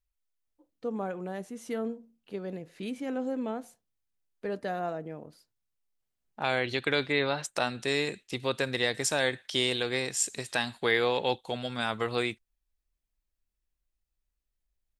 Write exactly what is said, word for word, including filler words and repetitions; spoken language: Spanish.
tomar una decisión que beneficie a los demás, pero te haga daño a vos? A ver, yo creo que bastante, tipo, tendría que saber qué es lo que es- está en juego o cómo me va a perjudicar.